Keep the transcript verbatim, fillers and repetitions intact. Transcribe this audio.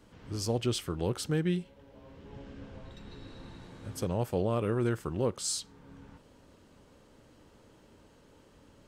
This is all just for looks, maybe? That's an awful lot over there for looks.